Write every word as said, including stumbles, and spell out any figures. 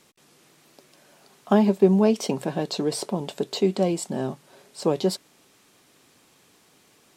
I have been waiting for her to respond for two days now, so I just